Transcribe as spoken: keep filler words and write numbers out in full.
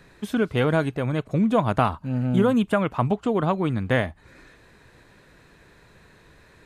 수를 배열하기 때문에 공정하다. 음. 이런 입장을 반복적으로 하고 있는데